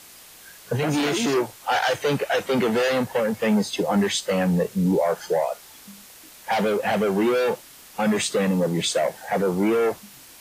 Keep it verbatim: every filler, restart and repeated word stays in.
I think the issue, I, I think, I think a very important thing is to understand that you are flawed. Have a have a real understanding of yourself. Have a real